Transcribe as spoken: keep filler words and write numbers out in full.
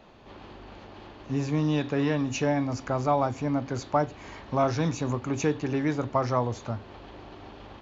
извини, это я нечаянно сказал. Афина, ты спать ложимся, выключай телевизор, пожалуйста.